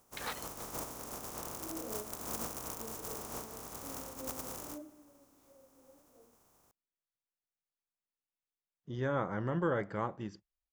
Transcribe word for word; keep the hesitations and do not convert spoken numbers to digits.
Yeah, I remember I got these